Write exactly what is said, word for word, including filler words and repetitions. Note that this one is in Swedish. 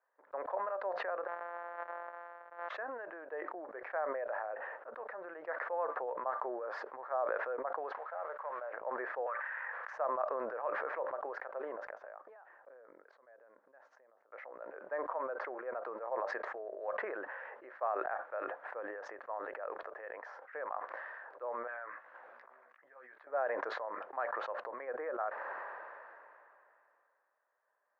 De kommer att åtgärda det. Känner du dig obekväm med det här, då kan du ligga kvar på macOS Mojave. För macOS Mojave kommer, om vi får samma underhåll, för, förlåt, macOS Catalina ska jag säga, ja. som är den näst senaste versionen nu. Den kommer troligen att underhållas i två år till ifall Apple följer sitt vanliga uppdateringsschema. De eh, gör ju tyvärr inte som Microsoft, de meddelar